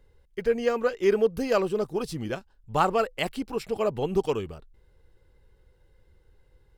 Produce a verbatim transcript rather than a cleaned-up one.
এটা নিয়ে আমরা এর মধ্যেই আলোচনা করেছি মীরা! বারবার একই প্রশ্ন করা বন্ধ করো এবার।